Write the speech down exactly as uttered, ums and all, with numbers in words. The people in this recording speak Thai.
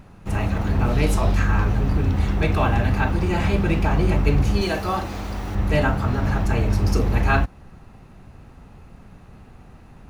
ใช่ครับเราได้สอบถามทั้งคุณไว้ก่อนแล้วนะครับเพื่อที่จะให้บริการได้อย่างเต็มที่แล้วก็ได้รับความน่าประทับใจอย่างสูงสุดนะครับ